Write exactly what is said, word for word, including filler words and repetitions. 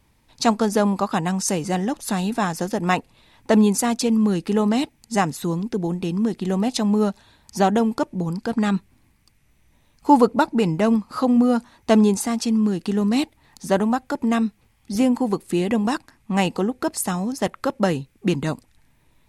Trong cơn dông có khả năng xảy ra lốc xoáy và gió giật mạnh. Tầm nhìn xa trên mười ki lô mét, giảm xuống từ bốn đến mười ki lô mét trong mưa, gió đông cấp bốn, cấp năm. Khu vực Bắc Biển Đông không mưa, tầm nhìn xa trên mười ki lô mét, gió Đông Bắc cấp năm. Riêng khu vực phía Đông Bắc, ngày có lúc cấp sáu, giật cấp bảy, biển động.